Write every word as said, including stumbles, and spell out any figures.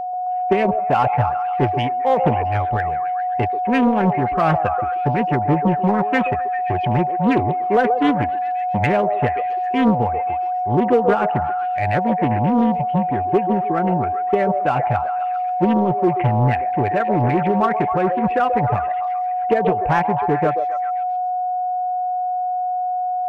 Stamps dot com is the ultimate no-brainer. It streamlines your processes to make your business more efficient, which makes you less busy. Mail checks, invoices, legal documents, and everything you need to keep your business running with Stamps dot com. Seamlessly connect with every major marketplace and shopping cart. Schedule package pickups